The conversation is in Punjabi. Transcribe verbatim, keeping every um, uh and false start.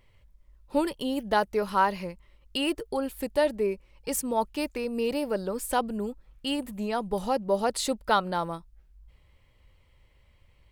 ਹੁਣ ਈਦ ਦਾ ਤਿਉਹਾਰ ਹੈ, ਈਦ ਉਲ ਫਿਤਰ ਦੇ ਇਸ ਮੌਕੇ ਤੇ ਮੇਰੇ ਵੱਲੋਂ ਸਭ ਨੂੰ ਈਦ ਦੀਆਂ ਬਹੁਤ ਬਹੁਤ ਸ਼ੁਭਕਾਮਨਾਵਾਂ।